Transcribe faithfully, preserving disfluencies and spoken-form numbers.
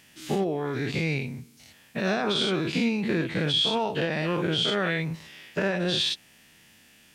for the king. And that was so the king could consult Daniel concerning that